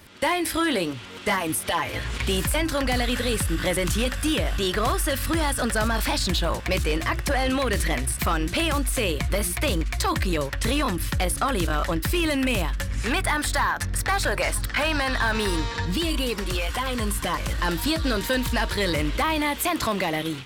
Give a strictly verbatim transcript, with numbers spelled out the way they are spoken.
Dein Frühling, dein Style. Die Zentrum Galerie Dresden präsentiert dir die große Frühjahrs- und Sommer-Fashion-Show mit den aktuellen Modetrends von P und C, The Sting, Tokyo, Triumph, S. Oliver und vielen mehr. Mit am Start Special Guest Payman Amin. Wir geben dir deinen Style am vierten und fünften April in deiner Zentrum Galerie.